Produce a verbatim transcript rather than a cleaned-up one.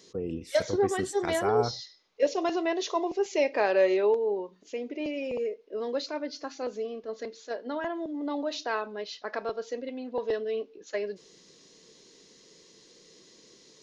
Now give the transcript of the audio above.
com eles? Já Eu estão sou mais pensando em se ou casar? menos, eu sou mais ou menos como você, cara. Eu sempre, eu não gostava de estar sozinha, então sempre, sa- não era um não gostar, mas acabava sempre me envolvendo em saindo